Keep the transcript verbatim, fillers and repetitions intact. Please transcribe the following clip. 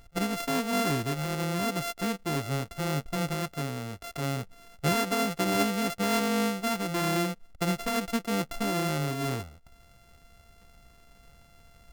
But it was so hard, and I had all the speakers in the town contacting me, saying, "What about the laziest man in Weatherbury?" And he started taking a tour around the room.